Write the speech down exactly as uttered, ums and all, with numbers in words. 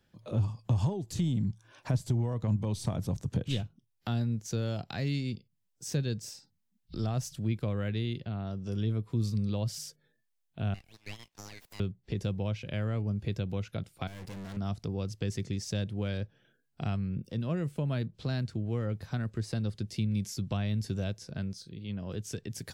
a, a whole team has to work on both sides of the pitch. Yeah, and uh, I said it last week already. Uh, the Leverkusen loss, uh, the Peter Bosz era, when Peter Bosz got fired, and then afterwards basically said, well, um, in order for my plan to work, one hundred percent of the team needs to buy into that, and you know, it's a, it's a